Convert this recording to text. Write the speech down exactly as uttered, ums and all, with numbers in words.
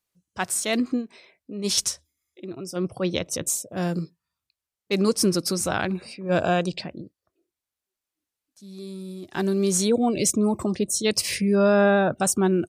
Patienten nicht in unserem Projekt jetzt ähm, benutzen sozusagen für äh, die K I. Die Anonymisierung ist nur kompliziert für, was man